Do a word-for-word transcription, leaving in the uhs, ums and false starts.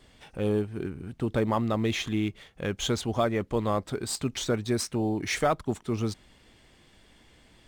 Tutaj mam na myśli przesłuchanie ponad stu czterdziestu świadków, którzy